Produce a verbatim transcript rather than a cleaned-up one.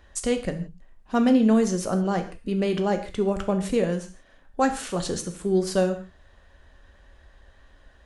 Taken, how many noises unlike be made like to what one fears? Why flutters the fool so?